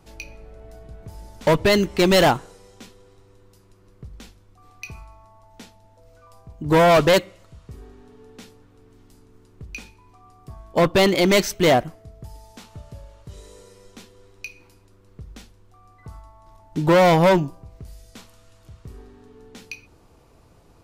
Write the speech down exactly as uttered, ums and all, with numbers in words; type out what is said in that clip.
open camera, go back, open M X player, go home.